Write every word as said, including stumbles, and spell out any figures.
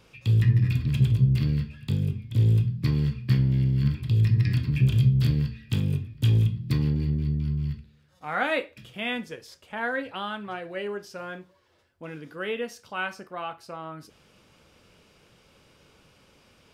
All right, Kansas, Carry On My Wayward Son, one of the greatest classic rock songs.